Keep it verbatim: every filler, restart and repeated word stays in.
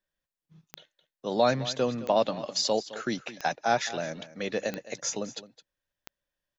The limestone bottom of Salt Creek at Ashland made it an excellent